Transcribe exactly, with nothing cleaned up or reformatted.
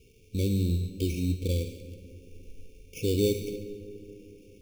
Není to žíté. Člověk